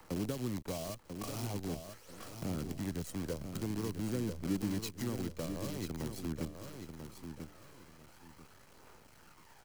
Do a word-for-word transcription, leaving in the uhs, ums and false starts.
오다 보니까 오다 하고 아, 느끼게 됐습니다. 그 정도로 굉장히 리듬에 집중하고 있다 이런 말씀입니다.